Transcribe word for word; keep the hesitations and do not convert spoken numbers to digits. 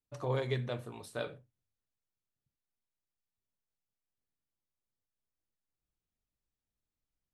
قوية جدا في المستقبل.